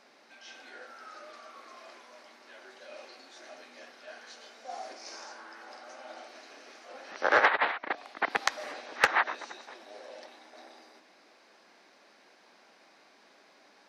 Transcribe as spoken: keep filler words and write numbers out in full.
each year. You never know who's coming in next.